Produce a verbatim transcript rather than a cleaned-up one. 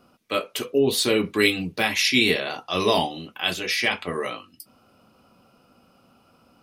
but to also bring Bashir along as a chaperone.